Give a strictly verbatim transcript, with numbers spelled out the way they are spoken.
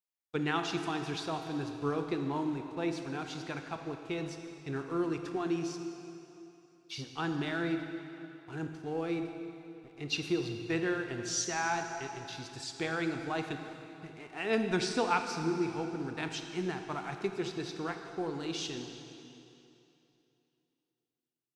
But now she finds herself in this broken, lonely place where now she's got a couple of kids in her early twenties. She's unmarried, unemployed, and she feels bitter and sad, and, and she's despairing of life. And, and there's still absolutely hope and redemption in that, but I think there's this direct correlation